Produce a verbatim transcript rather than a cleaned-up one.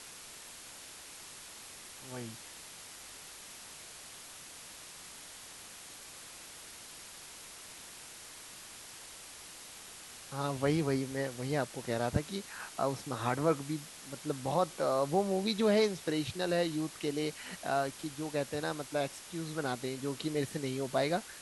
वही हाँ वही वही मैं वही आपको कह रहा था कि अ, उसमें हार्डवर्क भी मतलब बहुत अ, वो मूवी जो है इंस्पिरेशनल है यूथ के लिए, अ, कि जो कहते हैं ना मतलब एक्सक्यूज बनाते हैं जो कि मेरे से नहीं हो पाएगा,